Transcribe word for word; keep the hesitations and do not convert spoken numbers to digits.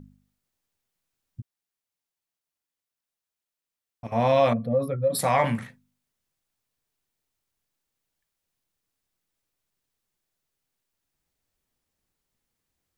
اه، انت قصدك درس عمرو.